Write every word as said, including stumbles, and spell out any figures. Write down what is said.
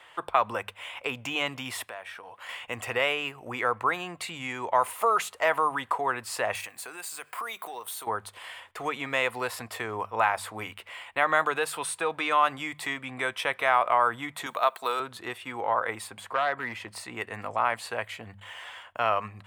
Republic, a D and D special, and today we are bringing to you our first ever recorded session. So this is a prequel of sorts to what you may have listened to last week. Now remember, this will still be on YouTube. You can go check out our YouTube uploads. If you are a subscriber, you should see it in the live section. Um,